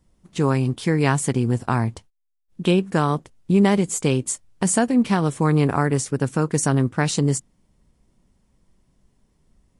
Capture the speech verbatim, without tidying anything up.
Joy and curiosity with art. Gabe Galt, United States, a Southern Californian artist with a focus on Impressionist